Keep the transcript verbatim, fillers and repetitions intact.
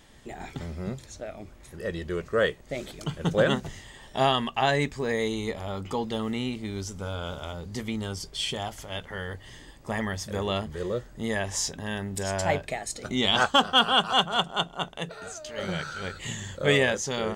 Yeah. Mm-hmm. So. And you do it great. Thank you. And Flynn? um, I play uh, Goldoni, who's the uh, Davina's chef at her glamorous villa. Villa? Yes, and uh, it's typecasting. Yeah, it's true actually. But oh, yeah, so